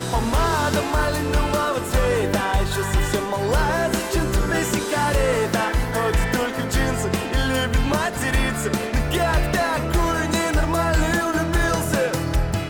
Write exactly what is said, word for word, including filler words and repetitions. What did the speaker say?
Помада малинового цвета, еще совсем малая, зачем тебе сигарета? Ходит только в джинсы и любит материться. Ну как так, кура ненормальный влюбился?